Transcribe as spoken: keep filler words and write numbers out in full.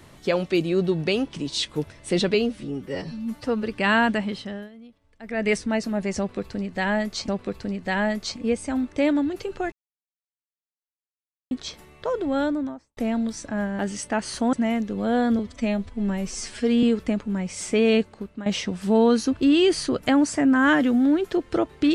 que é um período bem crítico. Seja bem-vinda. Muito obrigada, Rejane. Agradeço mais uma vez a oportunidade, a oportunidade. E esse é um tema muito importante. Todo ano nós temos as estações, né, do ano, o tempo mais frio, o tempo mais seco, mais chuvoso. E isso é um cenário muito propício